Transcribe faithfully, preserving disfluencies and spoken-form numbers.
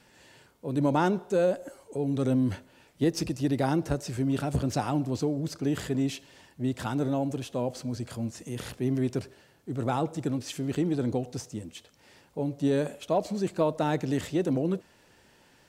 Und im Moment, äh, unter dem jetzigen Dirigent, hat sie für mich einfach einen Sound, der so ausgeglichen ist, wie keiner anderen Stabsmusik. Und ich bin immer wieder überwältigt und es ist für mich immer wieder ein Gottesdienst. Und die Stabsmusik geht eigentlich jeden Monat.